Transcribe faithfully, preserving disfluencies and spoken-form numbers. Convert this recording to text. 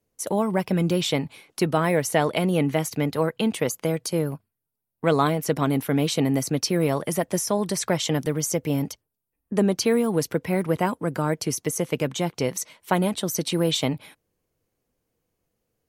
or recommendation to buy or sell any investment or interest thereto. Reliance upon information in this material is at the sole discretion of the recipient. The material was prepared without regard to specific objectives, financial situation,